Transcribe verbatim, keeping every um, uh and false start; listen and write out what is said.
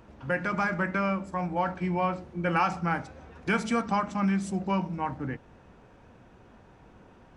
better by better from what he was in the last match. Just your thoughts on his superb not today.